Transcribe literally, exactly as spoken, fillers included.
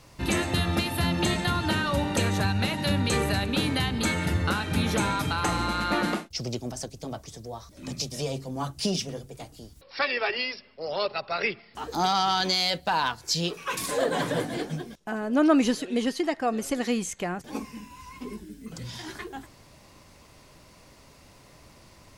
Je vous dis qu'on passe au temps, on va plus se voir. Petite vieille comme moi, qui je vais le répéter à qui? Fais les valises, on rentre à Paris. On est parti. Euh, non, non, mais je suis, mais je suis d'accord, mais c'est le risque. Hein.